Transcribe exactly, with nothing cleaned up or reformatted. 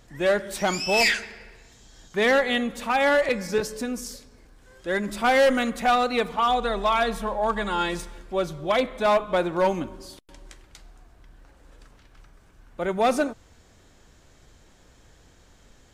their temple, their entire existence, their entire mentality of how their lives were organized was wiped out by the Romans. But it wasn't